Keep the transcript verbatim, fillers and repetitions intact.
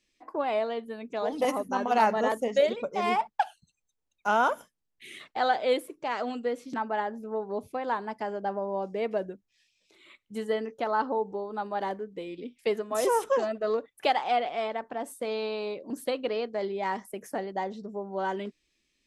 com ela, dizendo que ela um tinha roubado o namorado seja, dele. Ele... É. Hã? Ela, esse, um desses namorados do vovô foi lá na casa da vovó bêbado, dizendo que ela roubou o namorado dele. Fez o maior escândalo. Que era, era, era pra ser um segredo ali, a sexualidade do vovô lá no